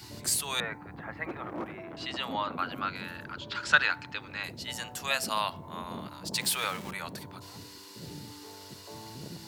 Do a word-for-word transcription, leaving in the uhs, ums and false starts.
엑소의 그 잘생긴 얼굴이 시즌 일 마지막에 아주 작살이 났기 때문에 시즌 이에서 어, 직소의 얼굴이 어떻게 바뀌